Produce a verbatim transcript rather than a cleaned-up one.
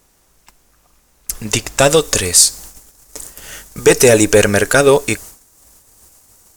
Dictado tres. Vete al hipermercado y